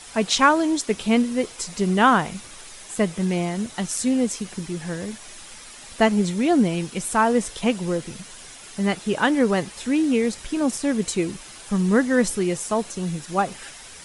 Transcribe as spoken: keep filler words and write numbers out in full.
"I challenge the candidate to deny," said the man as soon as he could be heard, "that his real name is Silas Kegworthy, and that he underwent three years' penal servitude for murderously assaulting his wife.